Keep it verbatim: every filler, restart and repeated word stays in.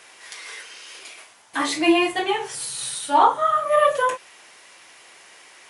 Acho que ganhei esse da minha sogra.